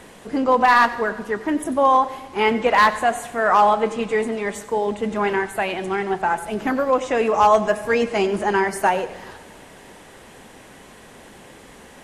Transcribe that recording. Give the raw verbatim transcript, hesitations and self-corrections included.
You can go back, work with your principal, and get access for all of the teachers in your school to join our site and learn with us. And Kimber will show you all of the free things in our site.